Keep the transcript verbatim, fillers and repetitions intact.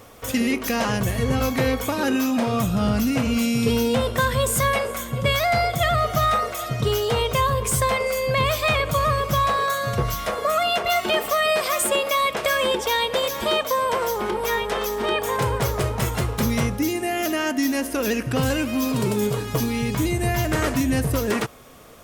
ঠিকানে লগে পারু মোহনী কি কহে সুন দিল রুবা কি ডাক সুন মেহবুবা মুই বিউটিফুল হাসিনা তুই জানি থেবো তুই দিনে না দিনে সর করবু তুই দিনে না দিনে সর